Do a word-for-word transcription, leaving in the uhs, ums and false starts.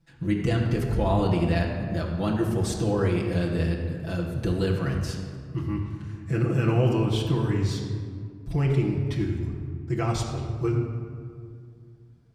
redemptive quality, that, that wonderful story uh, that, of deliverance. Mm-hmm. And, and all those stories pointing to the gospel.